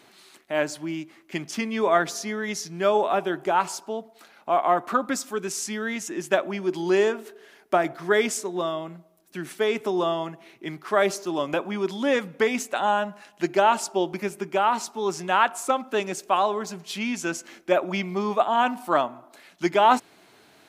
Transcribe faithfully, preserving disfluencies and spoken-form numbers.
as we continue our series, No Other Gospel. Our, our purpose for this series is that we would live by grace alone, through faith alone, in Christ alone. That we would live based on the gospel, because the gospel is not something as followers of Jesus that we move on from. The gospel